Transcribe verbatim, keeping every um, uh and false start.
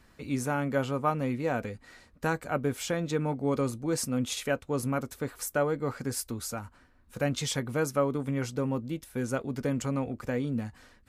i zaangażowanej wiary, tak aby wszędzie mogło rozbłysnąć światło zmartwychwstałego Chrystusa. Franciszek wezwał również do modlitwy za udręczoną Ukrainę,